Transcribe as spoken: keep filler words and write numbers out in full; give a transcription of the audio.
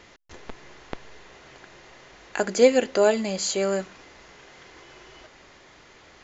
а где виртуальные силы